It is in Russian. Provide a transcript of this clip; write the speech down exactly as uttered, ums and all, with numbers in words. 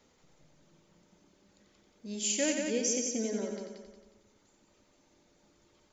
еще десять минут